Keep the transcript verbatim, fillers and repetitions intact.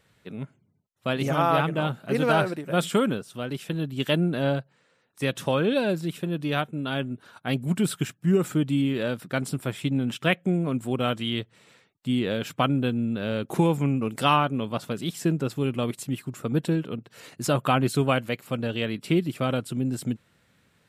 Weil ich ja, meine, wir haben genau. da, also da was Schönes, weil ich finde die Rennen äh, sehr toll. Also ich finde, die hatten ein ein gutes Gespür für die äh, ganzen verschiedenen Strecken und wo da die die äh, spannenden äh, Kurven und Geraden und was weiß ich sind. Das wurde, glaube ich, ziemlich gut vermittelt und ist auch gar nicht so weit weg von der Realität. Ich war da zumindest mit